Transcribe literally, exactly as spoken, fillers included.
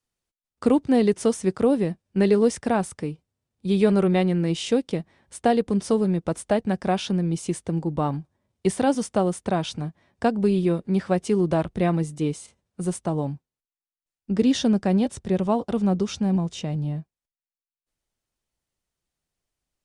Крупное лицо свекрови налилось краской, ее нарумяненные щеки стали пунцовыми под стать накрашенным мясистым губам, и сразу стало страшно, как бы ее не хватил удар прямо здесь, за столом. Гриша наконец прервал равнодушное молчание.